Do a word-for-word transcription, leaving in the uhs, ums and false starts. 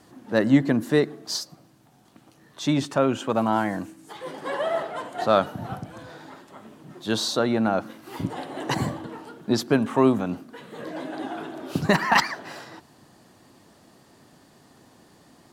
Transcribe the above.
that you can fix cheese toast with an iron. So, just so you know, it's been proven.